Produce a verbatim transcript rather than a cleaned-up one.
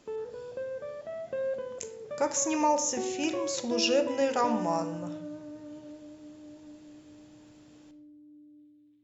как снимался фильм служебный роман?